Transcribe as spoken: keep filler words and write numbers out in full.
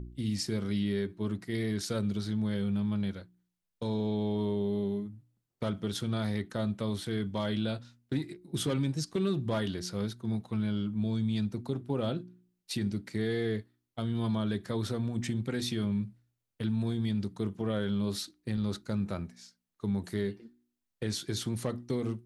y se ríe porque Sandro se mueve de una manera o tal personaje canta o se baila. Pri- Usualmente es con los bailes, ¿sabes? Como con el movimiento corporal. Siento que a mi mamá le causa mucha impresión el movimiento corporal en los, en los cantantes. Como que es, es un factor